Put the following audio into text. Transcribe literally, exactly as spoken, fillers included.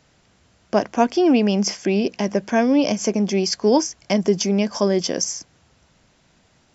but parking remains free at the primary and Secondary Schools and the junior colleges